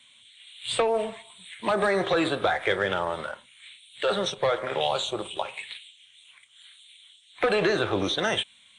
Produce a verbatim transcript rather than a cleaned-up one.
So my brain plays it back every now and then. Doesn't surprise me at all. I sort of like it. But it is a hallucination.